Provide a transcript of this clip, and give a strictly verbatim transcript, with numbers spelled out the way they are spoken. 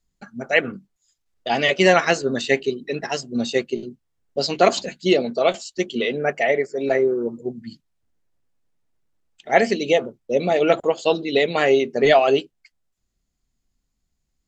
ما تعبنا. يعني اكيد انا حاسس بمشاكل، انت حاسس بمشاكل، بس ما تعرفش تحكيها، ما تعرفش تشتكي، لانك عارف ايه اللي هيواجهوك بيه. عارف الاجابه، لا اما هيقول لك روح صلي، لا اما هيتريقوا عليك.